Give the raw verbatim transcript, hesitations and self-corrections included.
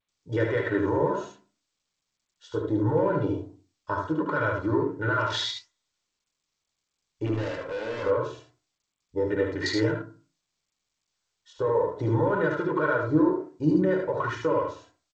Γιατί ακριβώς στο τιμόνι αυτού του καραβιού, ναύση, είναι ο όρος για την ευτυχία, στο τιμόνι αυτού του καραβιού είναι ο Χριστός,